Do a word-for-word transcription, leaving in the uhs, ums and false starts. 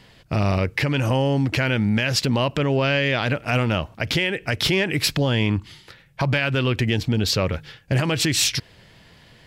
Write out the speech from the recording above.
uh, coming home kind of messed him up in a way. I don't, I don't know. I can't, I can't explain how bad they looked against Minnesota and how much they. Str-